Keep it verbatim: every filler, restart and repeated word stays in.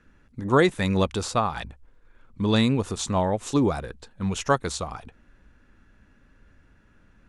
The gray thing leapt aside. M'ling, with a snarl, flew at it and was struck aside.